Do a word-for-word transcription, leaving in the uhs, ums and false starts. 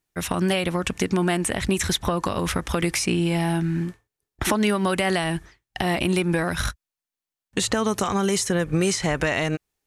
van nee, er wordt op dit moment echt niet gesproken over productie um, van nieuwe modellen uh, in Limburg. Dus stel dat de analisten het mis hebben en